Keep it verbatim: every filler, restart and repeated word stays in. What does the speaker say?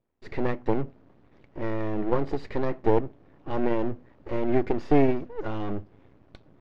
It's connecting, and once it's connected, I'm in, and you can see um,